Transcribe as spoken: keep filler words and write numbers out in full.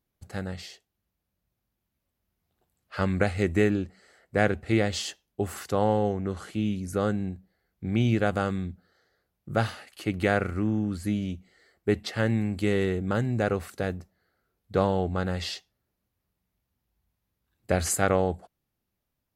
تنش. همره دل در پیش افتان و خیزان می روم، وه که گر روزی به چنگ من در افتد دامنش. در سراب